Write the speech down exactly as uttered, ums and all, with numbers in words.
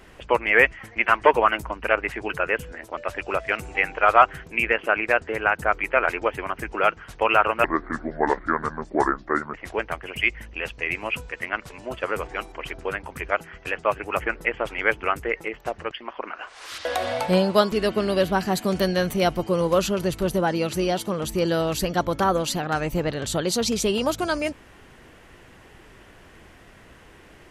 por nieve, ni tampoco van a encontrar dificultades en cuanto a circulación de entrada ni de salida de la capital, al igual si van a circular por la ronda de circunvalación eme cuarenta y eme cincuenta, aunque eso sí, les pedimos que tengan mucha precaución por si pueden complicar el estado de circulación esas nieves durante esta próxima jornada. En Guantido, con nubes bajas con tendencia poco nubosos después de varios días con los cielos encapotados, se agradece ver el sol. Eso sí, seguimos con ambiente